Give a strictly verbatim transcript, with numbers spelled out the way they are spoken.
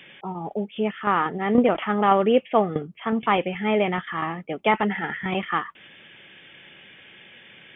อ๋อโอเคค่ะงั้นเดี๋ยวทางเรารีบส่งช่างไฟไปให้เลยนะคะเดี๋ยวแก้ปัญหาให้ค่ะ